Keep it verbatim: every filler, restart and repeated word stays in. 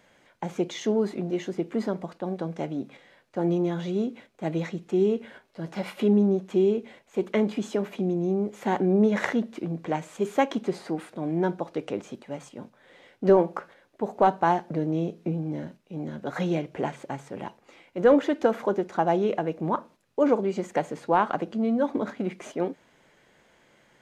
à cette chose, une des choses les plus importantes dans ta vie. Ton énergie, ta vérité, ta féminité, cette intuition féminine, ça mérite une place. C'est ça qui te sauve dans n'importe quelle situation. Donc, pourquoi pas donner une, une réelle place à cela? Et donc, je t'offre de travailler avec moi, aujourd'hui jusqu'à ce soir, avec une énorme réduction.